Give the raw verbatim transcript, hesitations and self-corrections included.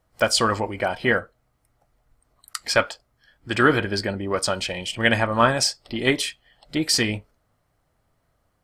that's sort of what we got here. Except the derivative is going to be what's unchanged. We're going to have a minus dh dxc